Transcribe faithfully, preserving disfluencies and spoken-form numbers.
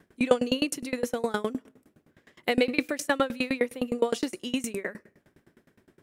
You don't need to do this alone. And maybe for some of you, you're thinking, well, it's just easier.